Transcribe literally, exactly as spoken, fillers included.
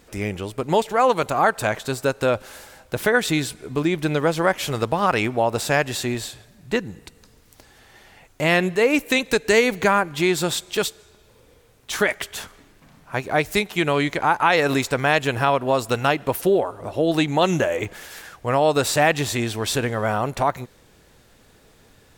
the angels. But most relevant to our text is that the, the Pharisees believed in the resurrection of the body while the Sadducees didn't. And they think that they've got Jesus just tricked. I, I think, you know, you can, I, I at least imagine how it was the night before, Holy Monday, when all the Sadducees were sitting around talking.